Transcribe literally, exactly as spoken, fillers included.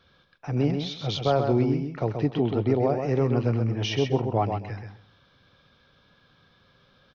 A més, es va adduir que el títol de vila era una denominació borbònica.